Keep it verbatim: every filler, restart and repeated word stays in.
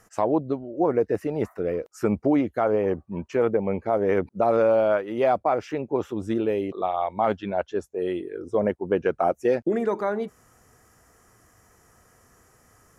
să aud urlete sinistre. Sunt pui care cer de mâncare, dar ei apar și în cursul zilei la marginea acestei zone cu vegetație. Unii localnici